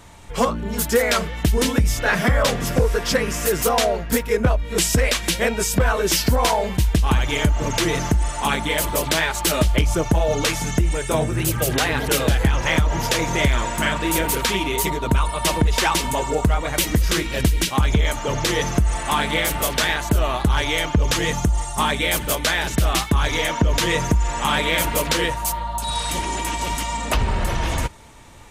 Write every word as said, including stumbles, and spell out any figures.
Hunting you down, release the hounds, for the chase is on. Picking up your scent, and the smell is strong. I am the wit, I am the master. Ace of all aces, demon dog with evil laughter. The hellhound who stays down, crown the undefeated. King of the mountain, I'm up and shouting. My war cry will have you retreating. I am the wit, I am the master. I am the wit, I am the master. I am the wit, I am the wit.